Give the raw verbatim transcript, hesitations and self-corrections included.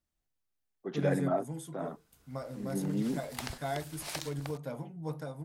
Por Quantidade exemplo, vamos máxima, tá? supor, ma- mais número de, Uhum. ca- de cartas que você pode botar. Vamos botar, vamos